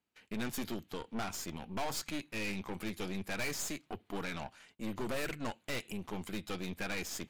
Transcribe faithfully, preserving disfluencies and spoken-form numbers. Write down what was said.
Innanzitutto, Massimo, Boschi è in conflitto di interessi oppure no? Il governo è in conflitto di interessi